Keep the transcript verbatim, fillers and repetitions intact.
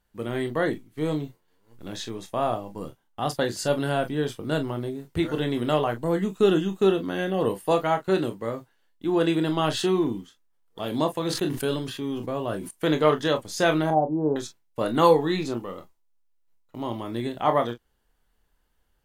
but I ain't break. You feel me? And that shit was foul. But I was facing seven and a half years for nothing, my nigga. People right. didn't even know, like, bro, you could have, you could have, man. No, the fuck I couldn't have, bro. You wasn't even in my shoes. Like, motherfuckers couldn't fill them shoes, bro. Like, finna go to jail for seven and a half years for no reason, bro. Come on, my nigga. I'd rather...